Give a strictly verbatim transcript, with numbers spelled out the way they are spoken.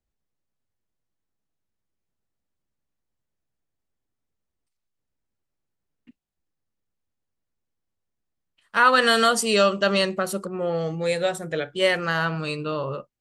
Ah, bueno, no, sí, yo también paso como moviendo bastante la pierna, moviendo